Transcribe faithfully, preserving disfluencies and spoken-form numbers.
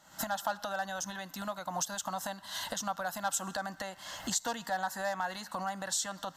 Asfalto del año dos mil veintiuno, que como ustedes conocen es una operación absolutamente histórica en la ciudad de Madrid, con una inversión total